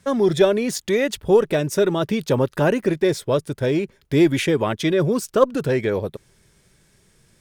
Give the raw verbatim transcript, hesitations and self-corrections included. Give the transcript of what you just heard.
પૂનમ મુરજાની stage four કેન્સરમાંથી ચમત્કારિક રીતે સ્વસ્થ થઈ તે વિશે વાંચીને હું સ્તબ્ધ થઈ ગયો હતો.